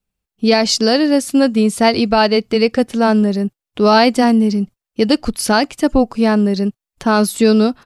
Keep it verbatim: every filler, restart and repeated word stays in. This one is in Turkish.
Yaşlılar arasında dinsel ibadetlere katılanların, dua edenlerin ya da kutsal kitap okuyanların tansiyonu